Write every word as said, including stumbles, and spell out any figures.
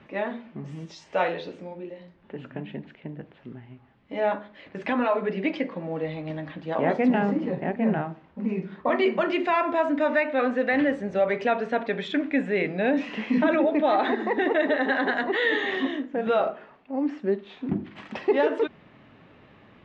Gell? Mhm. Das ist stylisches Mobile. Das kannst du ins Kinderzimmer hängen. Ja, das kann man auch über die Wickelkommode hängen, dann kann die auch ja, genau. Ja, genau. Und die, und, die, und die Farben passen perfekt, weil unsere Wände sind so, aber ich glaube, das habt ihr bestimmt gesehen, ne? Hallo Opa! So. Umswitchen. Ja,